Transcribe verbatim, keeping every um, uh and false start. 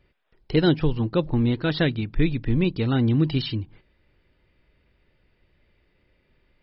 대단 초종 급공매 가샤기 벽이 벽매 개랑 니무 대신